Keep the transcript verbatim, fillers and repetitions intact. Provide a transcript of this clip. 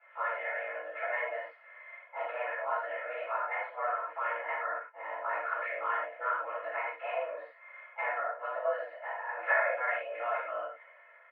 find an area with a tremendous uh, game, and it was, and it really got best world final ever uh, by a country mile, if not one of the best games ever. But it was uh, a very, very enjoyable